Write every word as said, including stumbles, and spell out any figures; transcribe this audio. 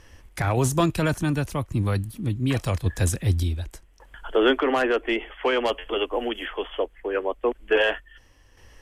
Káoszban kellett rendet rakni, vagy, vagy miért tartott ez egy évet? Hát az önkormányzati folyamatok azok amúgy is hosszabb folyamatok, de